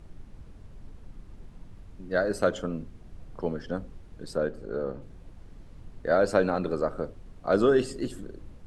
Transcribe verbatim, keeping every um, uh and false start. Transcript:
Ja, ist halt schon komisch, ne? Ist halt, äh, ja, ist halt eine andere Sache. Also ich, ich